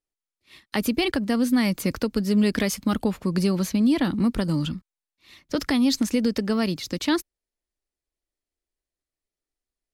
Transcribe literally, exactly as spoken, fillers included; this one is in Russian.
А теперь, когда вы знаете, кто под землей красит морковку и где у вас Венера, мы продолжим. Тут, конечно, следует оговорить, что часто